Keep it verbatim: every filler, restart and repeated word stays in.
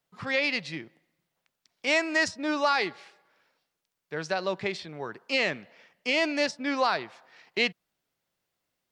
created you. In this new life, there's that location word, in. In this new life, it